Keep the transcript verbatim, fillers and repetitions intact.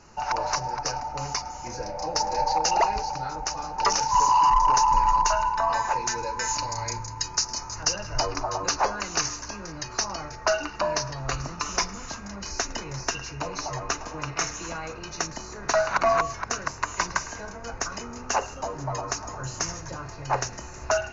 Or someone at that point, you say, oh, that's all it is? Not a problem. Let's go to the court now. Okay, whatever, fine. However, the crime of stealing a car put Mayor Bowling into a much more serious situation when F B I agents search Santo's purse and discover Irene Sullivan's personal documents.